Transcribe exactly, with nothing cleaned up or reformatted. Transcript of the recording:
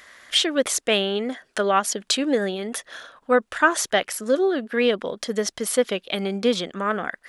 With Spain, the loss of two millions, were prospects little agreeable to this pacific and indigent monarch.